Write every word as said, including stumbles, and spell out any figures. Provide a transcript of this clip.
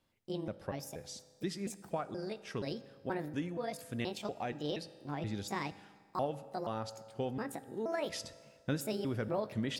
in the process. This is quite literally one of the worst financial ideas, I easy to say, of the last twelve months at least. Now, this thing we've had Royal Commission